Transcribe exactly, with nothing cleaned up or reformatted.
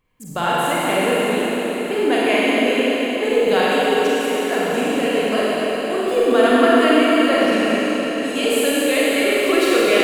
اس بات سے حیرت ہوئی کہ میکینک نے میری گاڑی کی چیزیں تبدیل کرنے پر ان کی مرمت کرنے کو ترجیح دی۔ یہ سن کر دل خوش ہو گیا۔